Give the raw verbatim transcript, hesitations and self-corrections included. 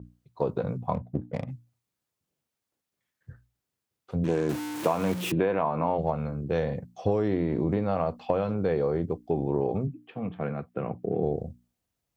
있거든, 방콕에. 근데 나는 기대를 안 하고 갔는데 거의 우리나라 더현대 여의도급으로 엄청 잘 해놨더라고.